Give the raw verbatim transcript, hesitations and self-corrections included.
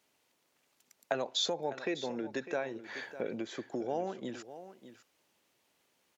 Alors, sans rentrer dans le détail euh, de ce courant, il faut